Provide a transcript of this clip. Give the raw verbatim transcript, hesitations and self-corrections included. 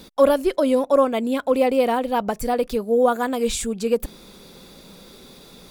Ũrathi ũyũ ũronania ũrĩa rĩera rĩrambatĩra rĩkĩgũaga na gĩcunjĩ gĩta